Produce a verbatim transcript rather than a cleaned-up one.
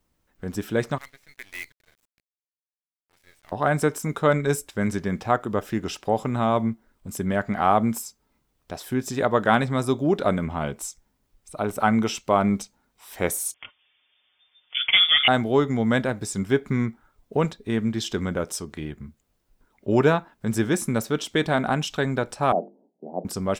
Wenn Sie vielleicht noch ein bisschen belegt sind. Wo Sie es auch einsetzen können, ist, wenn Sie den Tag über viel gesprochen haben und Sie merken abends, das fühlt sich aber gar nicht mal so gut an im Hals. Ist alles angespannt, fest. In einem ruhigen Moment ein bisschen wippen und eben die Stimme dazu geben. Oder wenn Sie wissen, das wird später ein anstrengender Tag. Sie haben zum Beispiel